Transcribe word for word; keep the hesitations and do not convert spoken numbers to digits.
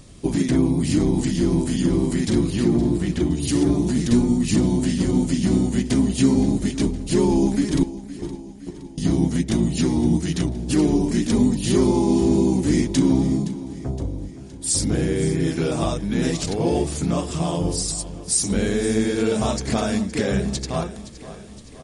Smedel hat nicht Hof noch Haus, Smedel hat kein Geld, hat